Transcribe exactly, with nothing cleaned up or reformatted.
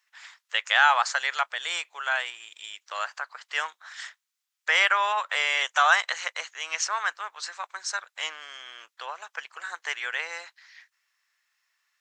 de que ah, va a salir la película y, y toda esta cuestión. Pero eh, estaba en, en ese momento me puse fue a pensar en todas las películas anteriores